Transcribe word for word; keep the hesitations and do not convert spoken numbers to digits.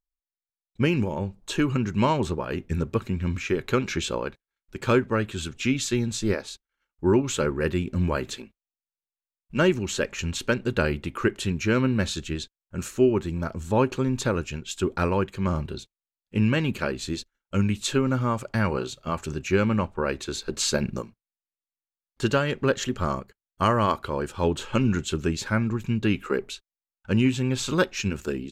Meanwhile, two hundred miles away in the Buckinghamshire countryside, the codebreakers of G C and C S were also ready and waiting. Naval Section spent the day decrypting German messages and forwarding that vital intelligence to Allied commanders, in many cases only two and a half hours after the German operators had sent them. Today at Bletchley Park, our archive holds hundreds of these handwritten decrypts, and using a selection of these